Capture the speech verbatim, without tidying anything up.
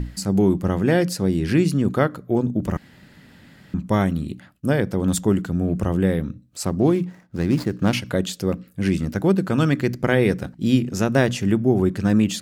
собой управлять, своей жизнью, как он управляет компанией. Да, от того, насколько мы управляем собой, зависит наше качество жизни. Так вот, экономика – это про это. И задача любого экономического